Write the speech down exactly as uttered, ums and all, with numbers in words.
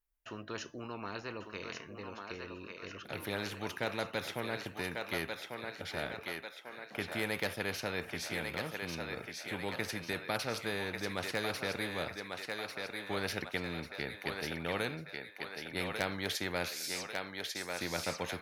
asunto es uno más de lo que de los que, de los que al final es buscar la persona que te que, persona que, o sea, que, que tiene que hacer esa decisión, ¿no? Hacer esa decisión, supongo que si te pasas de demasiado hacia arriba, demasiado hacia arriba puede ser que, que, que te ignoren, que, que te ignoren y en cambio si vas y en cambio si vas si vas a posicionar